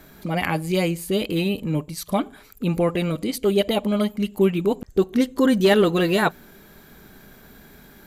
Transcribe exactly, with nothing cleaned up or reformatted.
মানে আজি আহিছে এই নোটিছখন ইম্পৰ্টেন্ট নোটিছ তো ইয়াতে আপোনালোকে ক্লিক কৰি দিব তো ক্লিক কৰি দিয়াৰ লগে লগে